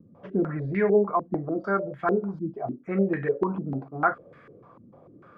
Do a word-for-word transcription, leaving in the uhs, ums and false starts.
Die Stabilisierung auf dem Wasser befanden sich am Ende der unteren Tragfläche.